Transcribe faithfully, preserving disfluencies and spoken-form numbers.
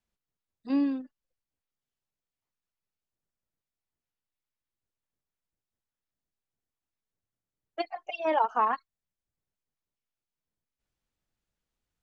อืมเป็นดนตรีเหรอคะ